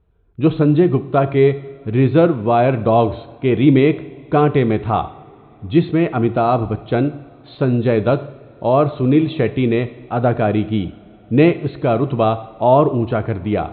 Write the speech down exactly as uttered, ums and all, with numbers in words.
جو سنجے گپتا کے reservoir dogs کے ریمیک کانٹے میں تھا، جس میں امیتابھ بچن، سنجے دت اور سنیل شیٹی نے اداکاری کی، نے اس کا رتبہ اور اونچا کر دیا۔